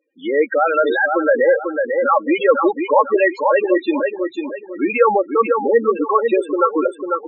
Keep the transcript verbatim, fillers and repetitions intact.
ఏ కారణం లేకుండానే నా వీడియోకు కాపీరైట్ వచ్చింది వచ్చింది వీడియో మొత్తం నేను రికార్డ్ చేసుకున్నా కూడా